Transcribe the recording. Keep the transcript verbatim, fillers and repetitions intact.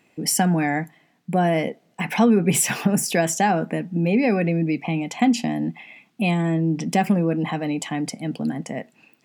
somewhere, but I probably would be so stressed out that maybe I wouldn't even be paying attention and definitely wouldn't have any time to implement it.